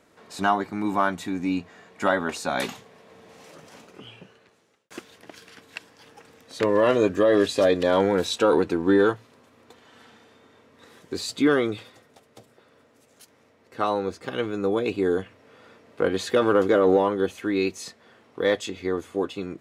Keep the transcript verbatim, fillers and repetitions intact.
So now we can move on to the driver's side. So we're on to the driver's side now. I'm going to start with the rear. The steering column is kind of in the way here, but I discovered I've got a longer three eighths ratchet here with fourteen